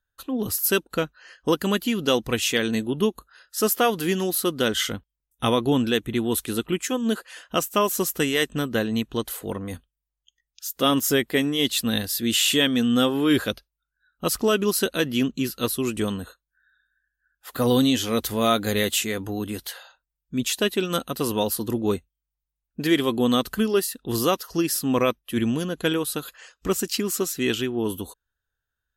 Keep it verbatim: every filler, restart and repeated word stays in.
Ткнула сцепка, локомотив дал прощальный гудок, состав двинулся дальше, а вагон для перевозки заключенных остался стоять на дальней платформе. «Станция конечная, с вещами на выход», — осклабился один из осужденных. «В колонии жратва горячая будет», — мечтательно отозвался другой. Дверь вагона открылась, в затхлый смрад тюрьмы на колесах просочился свежий воздух.